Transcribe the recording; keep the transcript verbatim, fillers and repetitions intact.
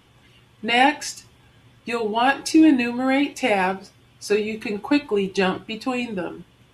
Next, you'll want to enumerate tabs so you can quickly jump between them.